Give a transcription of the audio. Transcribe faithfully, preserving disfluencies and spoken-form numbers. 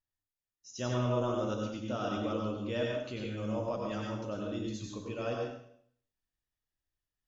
Stiamo lavorando ad attività riguardo il gap che in Europa abbiamo tra le leggi sul copyright